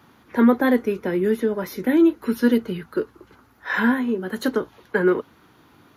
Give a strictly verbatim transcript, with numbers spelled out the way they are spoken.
保たれていた友情が次第に崩れてゆく。はい。またちょっと、あの、